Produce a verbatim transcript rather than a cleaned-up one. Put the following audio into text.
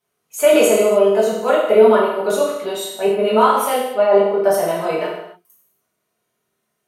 sellisel juhul tasub korteri omanikuga suhtlus vaid minimaalselt vajalikul tasemel hoida.